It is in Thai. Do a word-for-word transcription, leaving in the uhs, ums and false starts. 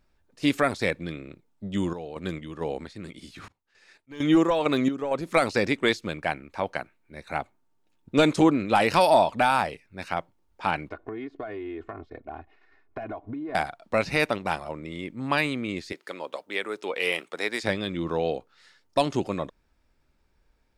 ที่ฝรั่งเศสหนึ่งยูโรหนึ่งยูโรไม่ใช่หนึ่ง อี ยูหนึ่งยูโรกับหนึ่งยูโรที่ฝรั่งเศสที่กรีซเหมือนกันเท่ากันนะครับเงินทุนไหลเข้าออกได้นะครับผ่านจากกรีซไปฝรั่งเศสได้แต่ดอกเบี้ยประเทศต่างๆเหล่านี้ไม่มีสิทธิ์กำหนดดอกเบี้ยด้วยตัวเองประเทศที่ใช้เงินยูโรต้องถูกกำหนด